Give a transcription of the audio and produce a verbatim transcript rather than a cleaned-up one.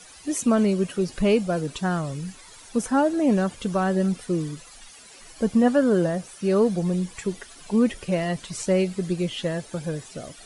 This money, which was paid by the town, was hardly enough to buy them food, but nevertheless the old woman took good care to save the bigger share for herself.